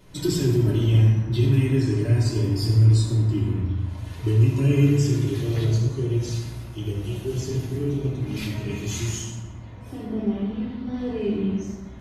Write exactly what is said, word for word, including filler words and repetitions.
Dios te salve María, llena eres de gracia, el Señor es contigo. Bendita eres entre todas las mujeres, y bendito es el fruto de tu vientre Jesús. Santa María, Madre de Dios,